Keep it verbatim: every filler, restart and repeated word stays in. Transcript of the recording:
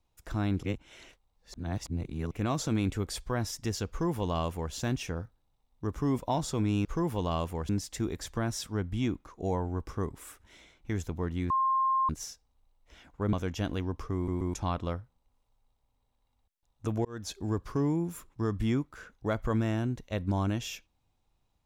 kindly can also mean to express disapproval of or censure. Reprove also means approval of or to express rebuke or reproof. Here's the word used. Mother gently reprove toddler. The words reprove, rebuke, reprimand, admonish,